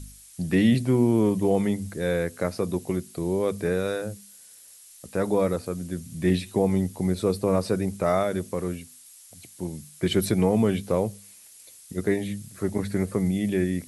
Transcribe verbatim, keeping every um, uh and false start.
Desde o do homem é, caçador-coletor até, até agora, sabe? De- desde que o homem começou a se tornar sedentário, parou de, tipo, deixou de ser nômade e tal. Meio que a gente foi construindo família e